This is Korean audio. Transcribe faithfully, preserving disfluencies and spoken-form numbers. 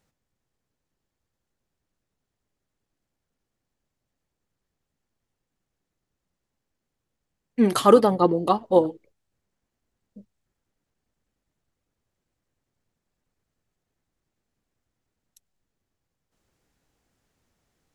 응, 가루단가 뭔가? 어.